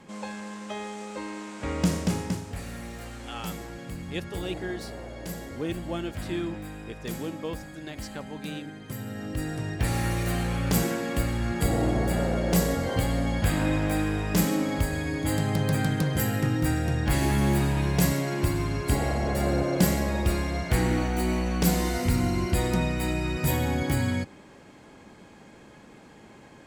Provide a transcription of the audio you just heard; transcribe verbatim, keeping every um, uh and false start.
Um, if the Lakers win one of two, if they win both of the next couple games,